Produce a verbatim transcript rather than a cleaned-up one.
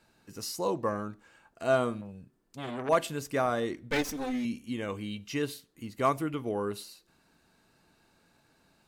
it's a slow burn. Um, you know, you're watching this guy, basically, you know, he just, he's gone through a divorce.